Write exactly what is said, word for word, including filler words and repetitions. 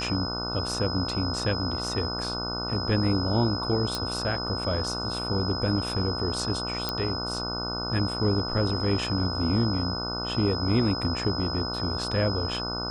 election of seventeen seventy-six had been a long course of sacrifices for the benefit of her sister states, and for the preservation of the Union she had mainly contributed to establish